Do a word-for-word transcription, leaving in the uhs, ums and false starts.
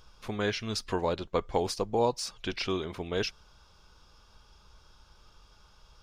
Information is provided by poster boards, digital information